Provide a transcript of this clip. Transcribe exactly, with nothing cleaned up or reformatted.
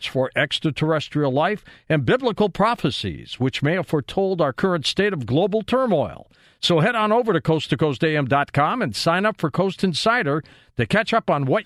for extraterrestrial life, and biblical prophecies, which may have foretold our current state of global turmoil. So head on over to coast to coast a m dot com and sign up for Coast Insider to catch up on what